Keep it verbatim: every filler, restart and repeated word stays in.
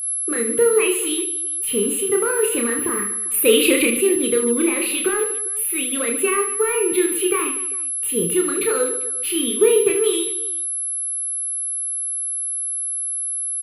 萌动来袭，全新的冒险玩法，随手拯救你的无聊时光，四亿玩家万众期待，解救萌宠只为等你。